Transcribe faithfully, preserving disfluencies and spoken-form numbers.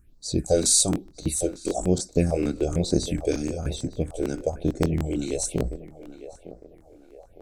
C'est un sang qui se prosterne devant ses supérieurs et supporte n'importe quelle humiliation.